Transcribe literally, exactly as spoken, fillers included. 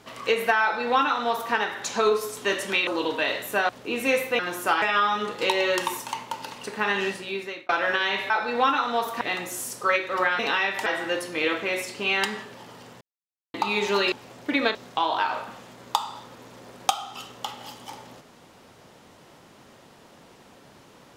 is that we want to almost kind of toast the tomato a little bit. So the easiest thing on the side I found is to kind of just use a butter knife. We want to almost kind of and scrape around. I have sides of the tomato paste can. Usually pretty much all out.